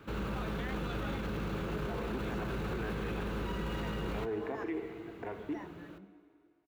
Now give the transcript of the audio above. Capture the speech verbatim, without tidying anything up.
Capri, Raffi.